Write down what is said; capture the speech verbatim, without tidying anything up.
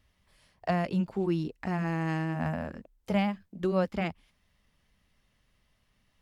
eh, in cui eh, tre, due o tre